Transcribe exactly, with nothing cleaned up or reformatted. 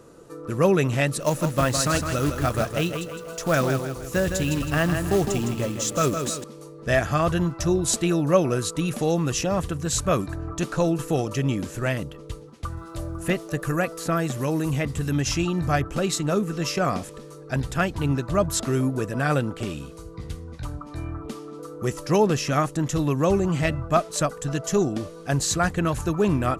The rolling heads offered by Cyclo cover eight, twelve, thirteen and fourteen gauge spokes. Their hardened tool steel rollers deform the shaft of the spoke to cold forge a new thread. Fit the correct size rolling head to the machine by placing over the shaft and tightening the grub screw with an Allen key. Withdraw the shaft until the rolling head butts up to the tool and slacken off the wing nut